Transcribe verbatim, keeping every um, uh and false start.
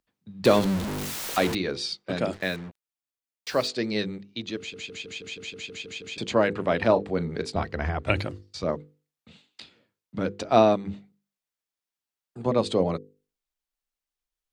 dumb ideas and, okay. and trusting in Egypt to try and provide help when it's not going to happen. Okay. So, but um, what else do I want to?